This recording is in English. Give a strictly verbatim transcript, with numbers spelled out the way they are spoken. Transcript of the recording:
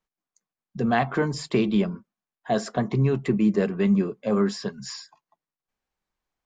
The Macron Stadium has continued to be their venue ever since.